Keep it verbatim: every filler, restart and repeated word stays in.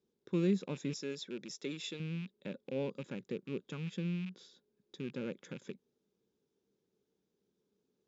Police officers will be stationed at all affected road junctions to direct traffic.